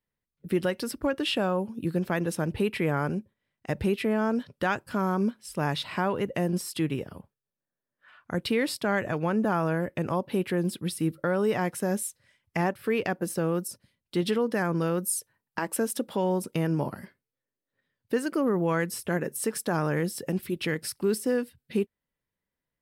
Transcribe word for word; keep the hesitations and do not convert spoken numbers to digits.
If you'd like to support the show, you can find us on Patreon at patreon.com slash howitendstudio. Our tiers start at one dollar, and all patrons receive early access, ad-free episodes, digital downloads, access to polls, and more. Physical rewards start at six dollars and feature exclusive Patreon